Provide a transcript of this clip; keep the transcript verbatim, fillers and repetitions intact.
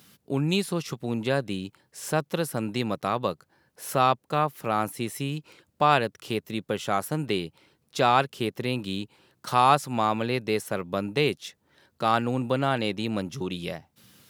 उन्नी सौ छपुंजा दी सत्र संधि मताबक, साबका फ्रांसीसी भारत खेतरी प्रशासन दे चार खेतरें गी खास मामलें दे सरबंधै च कनून बनाने दी मंजूरी ऐ।